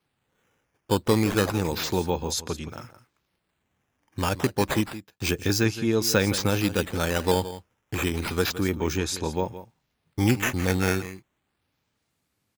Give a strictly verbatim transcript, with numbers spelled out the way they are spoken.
Potom mi zaznelo slovo Hospodina. Máte pocit, že Ezechiel sa im snaží dať najavo, že im zvestuje Božie slovo? Nič menej